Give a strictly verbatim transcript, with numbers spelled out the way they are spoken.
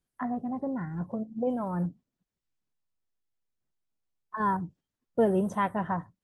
อะไรกันนะกันหนาคนไม่นอนอ่าเปิดลิ้นชักอะค่ะ